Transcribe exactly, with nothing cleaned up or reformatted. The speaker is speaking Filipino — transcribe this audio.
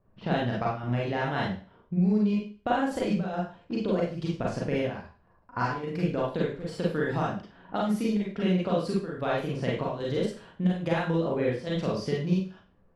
Siya na pangangailangan. Ngunit para sa iba, ito ay higit pa sa pera. Ayon kay Doctor Christopher Hunt, ang Senior Clinical Supervising Psychologist ng Gamble Aware Central Sydney,